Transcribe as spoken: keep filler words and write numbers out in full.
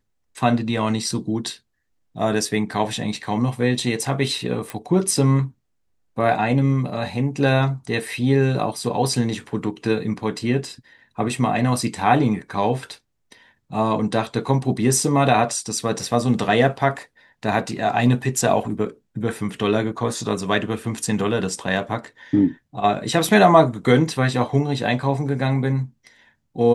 fand die auch nicht so gut. Äh, deswegen kaufe ich eigentlich kaum noch welche. Jetzt habe ich äh, vor kurzem bei einem äh, Händler, der viel auch so ausländische Produkte importiert, habe ich mal eine aus Italien gekauft äh, und dachte, komm, probierst du mal. Da hat, das war, das war so ein Dreierpack. Da hat die, äh, eine Pizza auch über, über fünf Dollar gekostet, also weit über fünfzehn Dollar das Dreierpack. Hm. Äh, ich habe es mir da mal gegönnt, weil ich auch hungrig einkaufen gegangen bin.